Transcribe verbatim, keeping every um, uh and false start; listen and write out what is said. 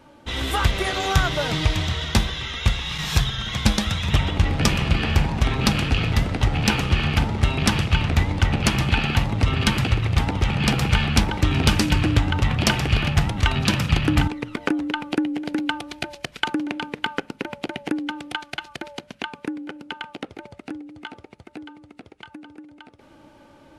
Fucking love him.